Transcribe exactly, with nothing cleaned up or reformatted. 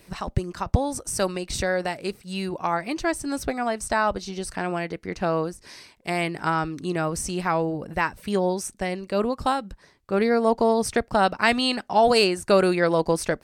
helping couples. So make sure that if you are interested in the swinger lifestyle, but you just kind of want to dip your toes and, um, you know, see how that feels, then go to a club. Go to your local strip club. I mean, always go to your local strip